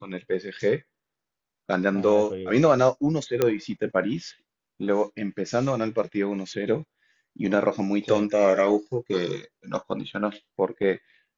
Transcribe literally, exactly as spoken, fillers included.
con el P S G, Ah, ganando, habiendo pues, ganado uno cero de visita en París, luego empezando a ganar el partido uno cero y una roja muy sí, tonta de Araujo que nos condicionó, porque